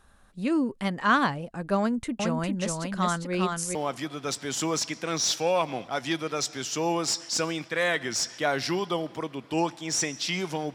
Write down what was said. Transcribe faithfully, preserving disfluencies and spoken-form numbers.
You and I are going to join Mister Conrad's. A vida das pessoas que transformam a vida das pessoas, são entregas que ajudam o produtor, que incentivam o